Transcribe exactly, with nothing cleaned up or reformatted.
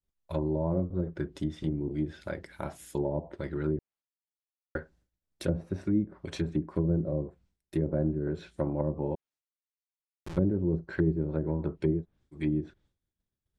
a lot of like the D C movies like have flopped like really hard. Justice League, which is the equivalent of the Avengers from Marvel. Avengers was crazy. It was like one of the biggest movies